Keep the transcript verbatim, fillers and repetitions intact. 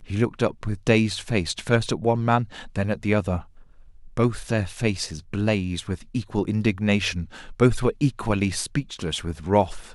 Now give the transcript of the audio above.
He looked up with dazed face, first at one man, then at the other. Both their faces blazed with equal indignation. Both were equally speechless with wrath.